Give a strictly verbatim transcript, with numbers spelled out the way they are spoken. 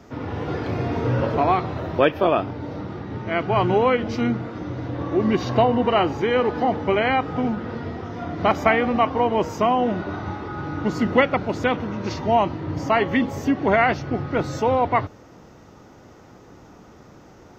Posso falar? Pode falar. É, boa noite. O mistão no braseiro completo tá saindo na promoção com cinquenta por cento de desconto. Sai vinte e cinco reais por pessoa para